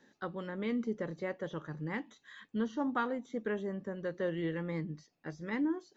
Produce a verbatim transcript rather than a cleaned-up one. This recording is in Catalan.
Abonaments i targetes o carnets no són vàlids si presenten deterioraments, esmenes